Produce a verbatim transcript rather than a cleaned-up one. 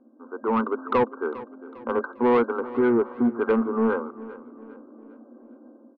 adorned with sculptures, and explored the mysterious feats of engineering.